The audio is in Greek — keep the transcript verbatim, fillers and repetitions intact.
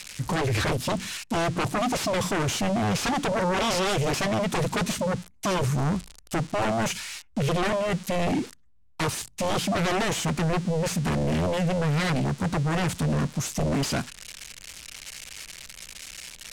κολυγάκι, προκαλείται συνεχώς. Είναι σαν να το μουρμουρίζει η ίδια, σαν να είναι το δικό της μοτίβο, το οποίο όμως δηλώνει ότι αυτή έχει μεγαλώσει. Όταν βλέπουμε μέσα στην ταινία, είναι ήδη μεγάλη, οπότε μπορεί αυτό να ακουστεί μέσα.